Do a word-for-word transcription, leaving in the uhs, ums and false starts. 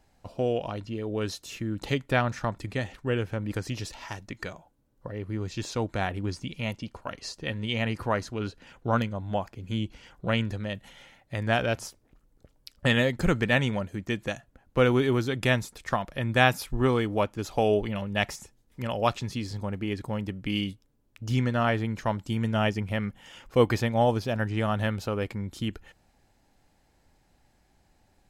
the whole idea was to take down Trump, to get rid of him because he just had to go, right? He was just so bad. He was the Antichrist, and the Antichrist was running amok, and he reined him in. And that that's, and it could have been anyone who did that, but it, it was against Trump. And that's really what this whole, you know, next, you know, election season is going to be, is going to be demonizing Trump, demonizing him, focusing all this energy on him so they can keep